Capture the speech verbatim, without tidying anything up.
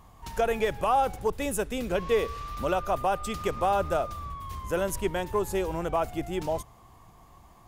करेंगे बात वो तीन से तीन घंटे मुलाकात बातचीत के बाद ज़ेलेंस्की मैक्रों से उन्होंने बात की थी।